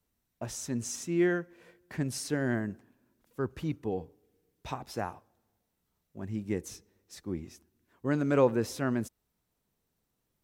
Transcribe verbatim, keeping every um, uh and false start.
a sincere concern for people pops out when he gets squeezed. We're in the middle of this sermon